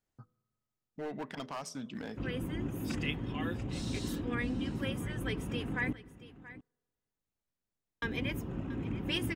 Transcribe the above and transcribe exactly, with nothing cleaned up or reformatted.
What, what kind of pasta did you make? Places. State park. Exploring new places like state park. Like state park. Um, and it's um, and it basically.